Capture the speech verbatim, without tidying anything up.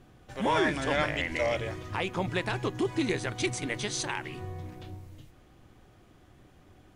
Però molto bene. Vittoria. Hai completato tutti gli esercizi necessari.